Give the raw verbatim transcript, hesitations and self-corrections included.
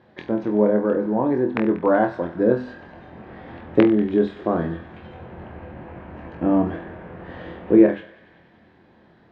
expensive, whatever. As long as it's made of brass like this, things are just fine. Um, but yeah,